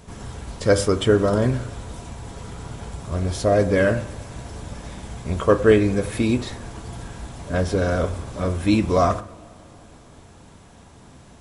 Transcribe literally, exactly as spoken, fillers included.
Tesla turbine on the side there, incorporating the feet as a, a V block.